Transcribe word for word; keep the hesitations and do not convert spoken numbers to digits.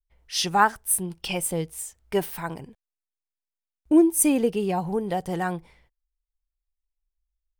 schwarzen Kessels gefangen. Unzählige Jahrhunderte lang